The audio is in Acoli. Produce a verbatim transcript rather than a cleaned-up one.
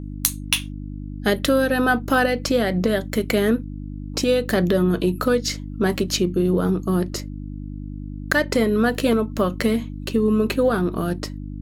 Ature ma pote tye adek keken tye ka dongo i koc ma kicibo i wang ot. Katen ma kine opoke ki umo ki wang ot.